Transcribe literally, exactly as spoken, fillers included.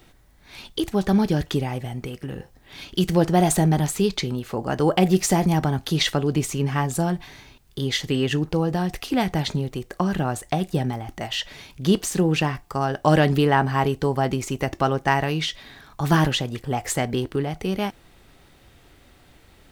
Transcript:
Itt volt a magyar király vendéglő. Itt volt vele szemben a Széchenyi fogadó, egyik szárnyában a Kisfaludi Színházzal, és Rézsút oldalt kilátás nyílt itt arra az egyemeletes, gipszrózsákkal, aranyvillámhárítóval díszített palotára is, a város egyik legszebb épületére,